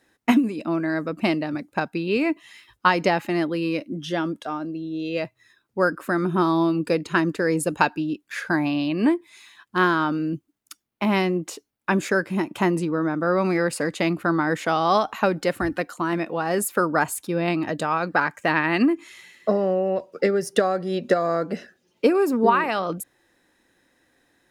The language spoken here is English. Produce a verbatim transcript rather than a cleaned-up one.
am the owner of a pandemic puppy. I definitely jumped on the work from home, good time to raise a puppy train. Um, and I'm sure, Kenzie, remember when we were searching for Marshall, how different the climate was for rescuing a dog back then. Oh, it was dog eat dog. It was wild.